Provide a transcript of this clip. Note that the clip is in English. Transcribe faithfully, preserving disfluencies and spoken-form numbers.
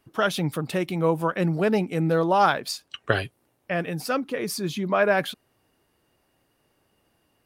depression from taking over and winning in their lives. Right. And in some cases, you might actually